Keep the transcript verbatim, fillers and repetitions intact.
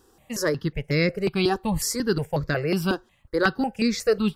A equipe técnica e a torcida do Fortaleza pela conquista do